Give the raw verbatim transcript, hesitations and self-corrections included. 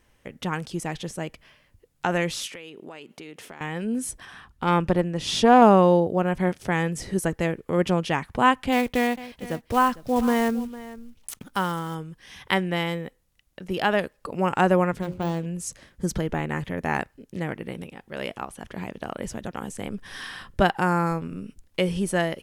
John Cusack's just like other straight white dude friends. Um, but in the show, one of her friends, who's like the original Jack Black character, is a black woman. Um, and then the other one, other one of her friends, who's played by an actor that never did anything really else after High Fidelity, so I don't know his name. But um, he's a